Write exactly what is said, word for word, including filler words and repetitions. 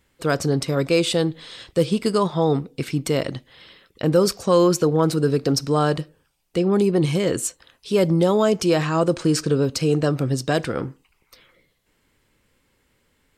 threats and interrogation, that he could go home if he did. And those clothes, the ones with the victim's blood, they weren't even his. He had no idea how the police could have obtained them from his bedroom.